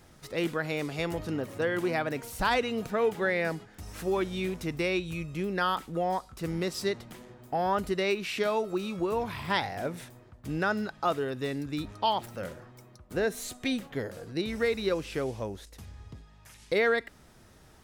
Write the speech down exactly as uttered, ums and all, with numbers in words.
Abraham Hamilton the third. We have an exciting program for you today. You do not want to miss it. On today's show, we will have none other than the author, the speaker, the radio show host, Eric